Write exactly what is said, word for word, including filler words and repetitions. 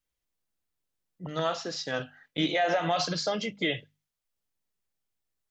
Nossa Senhora. E, e as amostras são de quê?